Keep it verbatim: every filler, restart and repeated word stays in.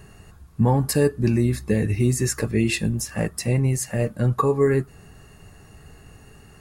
Montet believed that his excavations at Tanis had uncovered